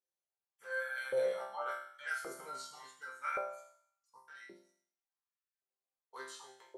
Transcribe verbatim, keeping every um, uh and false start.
É, agora essas transições pesadas são terríveis. Oi, desculpa.